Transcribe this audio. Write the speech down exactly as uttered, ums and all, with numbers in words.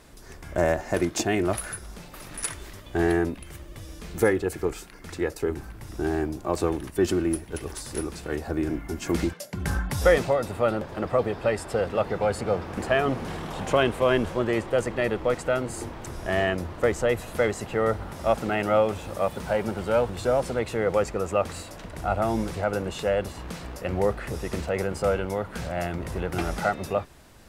uh, heavy chain lock. Um, very difficult to get through. Um, also visually it looks, it looks very heavy and, and chunky. It's very important to find an, an appropriate place to lock your bicycle in town. You should try and find one of these designated bike stands. Um, very safe, very secure, off the main road, off the pavement as well. You should also make sure your bicycle is locked at home, if you have it in the shed, in work, if you can take it inside and work, um, if you live in an apartment block.